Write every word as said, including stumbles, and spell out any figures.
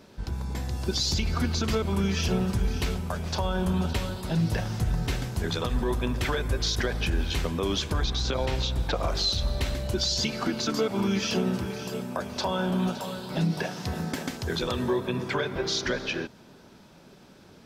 The secrets of evolution are time and death. There's an unbroken thread that stretches from those first cells to us. The secrets of evolution are time and death. There's an unbroken thread that stretches.